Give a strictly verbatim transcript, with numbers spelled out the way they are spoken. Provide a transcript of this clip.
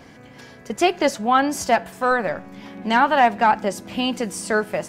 To take this one step further, now that I've got this painted surface,